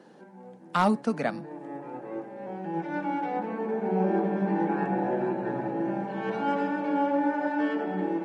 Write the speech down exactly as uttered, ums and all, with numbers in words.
Autogram.